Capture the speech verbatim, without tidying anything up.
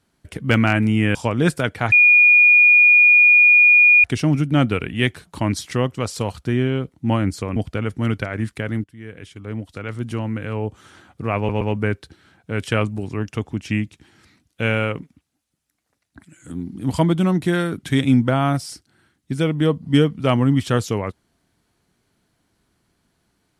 به معنی خالص در کهکشان وجود نداره. یک کانستراکت و ساخته ما انسان مختلف، ما اینو تعریف کردیم توی اشل‌های مختلف جامعه و روابط، چه از بزرگ تا کوچیک. میخوام بدونم که توی این بحث یه ذره بیا بیا در مورد بیشتر صحبت.